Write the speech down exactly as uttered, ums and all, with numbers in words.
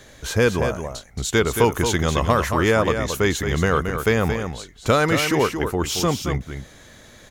Headlines, headlines instead of focusing on the harsh realities facing American families. Time is short before something